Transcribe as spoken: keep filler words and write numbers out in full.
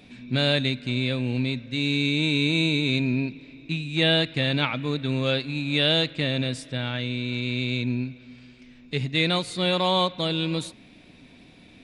مالك يوم الدين إياك نعبد وإياك نستعين اهدنا الصراط المستقيم